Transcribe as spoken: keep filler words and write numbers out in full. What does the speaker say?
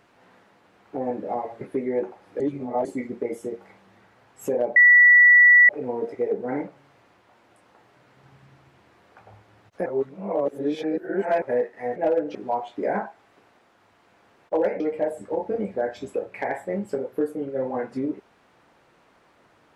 and um, configure it. You can also use the basic setup in order to get it running. That would iPad, and now that you launch the app. Alright, your cast is open. You can actually start casting. So the first thing you're going to want to do